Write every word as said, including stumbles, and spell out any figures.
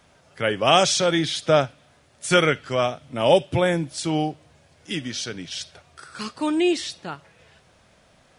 kraj vašarišta, crkva na Oplencu i više ništa. Kako ništa?